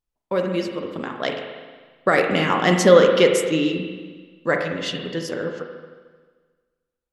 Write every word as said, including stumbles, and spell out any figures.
or the musical to come out like right now until it gets the recognition it would deserve.